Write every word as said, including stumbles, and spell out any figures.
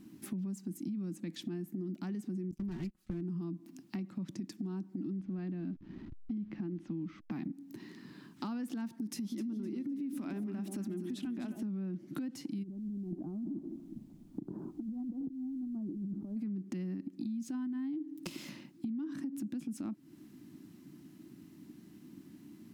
von was, was ich was wegschmeißen und alles, was ich im Sommer eingefroren habe, eingekochte Tomaten und so weiter, ich kann so sparen. Aber es läuft natürlich immer nur irgendwie, vor allem läuft es aus meinem Kühlschrank aus, aber gut, ich und währenddessen nochmal in die Folge mit der Isa rein. Ich mache jetzt ein bisschen so ab.